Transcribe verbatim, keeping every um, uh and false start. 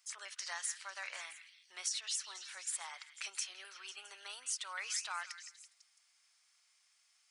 lifted us further in, Mister Swinford said. Continue reading the main story. Start.